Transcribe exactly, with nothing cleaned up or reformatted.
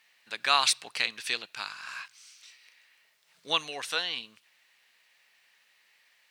The gospel came to Philippi. One more thing.